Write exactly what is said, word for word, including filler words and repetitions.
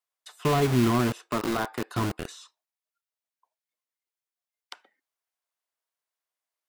Fly north but lack a compass.